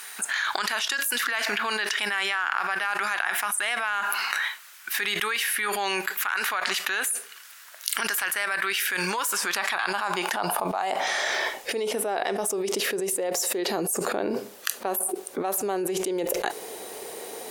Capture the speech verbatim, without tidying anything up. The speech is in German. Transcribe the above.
Unterstützen vielleicht mit Hundetrainer, ja, aber da du halt einfach selber für die Durchführung verantwortlich bist und das halt selber durchführen musst, es wird ja kein anderer Weg dran vorbei, finde ich es halt einfach so wichtig, für sich selbst filtern zu können, was, was man sich dem jetzt